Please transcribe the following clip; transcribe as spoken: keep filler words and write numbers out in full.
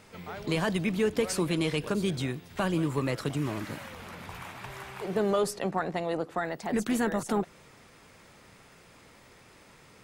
Les rats de bibliothèque sont vénérés comme des dieux par les nouveaux maîtres du monde. Le plus important